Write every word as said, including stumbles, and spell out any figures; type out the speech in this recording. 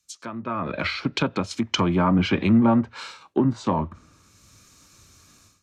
Skandal erschüttert das viktorianische England und sorgt